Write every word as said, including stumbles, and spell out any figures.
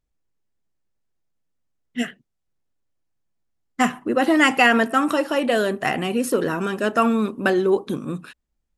ค่ะค่ะวิวัฒนาการมันต้องค่อยๆเดินแต่ในที่สุดแล้วมันก็ต้องบรรลุถึง